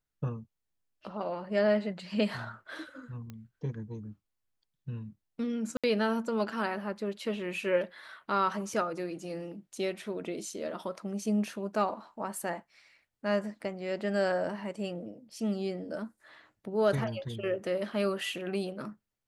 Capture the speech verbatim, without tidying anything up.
嗯哦，原来是这嗯样。嗯，对的对的，嗯嗯，所以呢，这么看来，他就确实是啊，很小就已经接触这些，然后童星出道，哇塞，那感觉真的还挺幸运的。不过他也对的对的，是对很有实力呢。